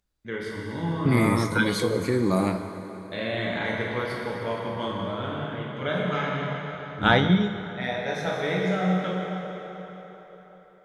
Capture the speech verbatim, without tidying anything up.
Isso, Nossa, começou com aquele lá. é, aí depois o Popó com o Bambam, e por aí vai, né? Aí, Uhum. é, dessa vez a luta